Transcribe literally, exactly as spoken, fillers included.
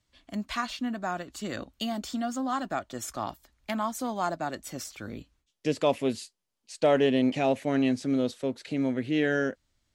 and passionate about it too. And he knows a lot about disc golf and also a lot about its history. Disc golf was started in California and some of those folks came over here.